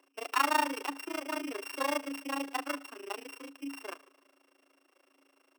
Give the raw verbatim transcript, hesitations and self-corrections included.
May Allah, the excellent one, your soul this night ever tremendously be served.